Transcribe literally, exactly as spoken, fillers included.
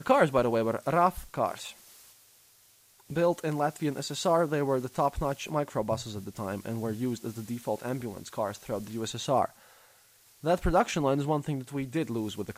The cars, by the way, were R A F cars. Built in Latvian S S R, they were the top-notch microbuses at the time and were used as the default ambulance cars throughout the U S S R. That production line is one thing that we did lose with the